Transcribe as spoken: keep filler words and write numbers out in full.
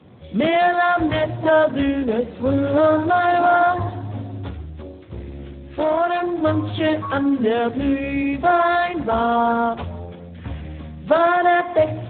Melamnetta buet Wullonaiwa vor dem Manche an der Glühwein war, war der Beck